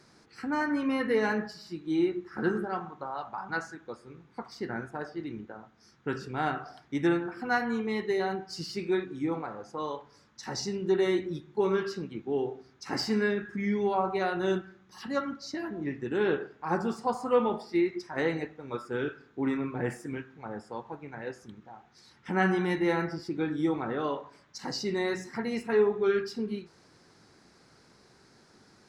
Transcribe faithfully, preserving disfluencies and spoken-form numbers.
하나님에 대한 지식이 다른 사람보다 많았을 것은 확실한 사실입니다. 그렇지만 이들은 하나님에 대한 지식을 이용하여서 자신들의 이권을 챙기고 자신을 부유하게 하는 파렴치한 일들을 아주 서스럼 없이 자행했던 것을 우리는 말씀을 통하여서 확인하였습니다. 하나님에 대한 지식을 이용하여 자신의 사리사욕을 챙기고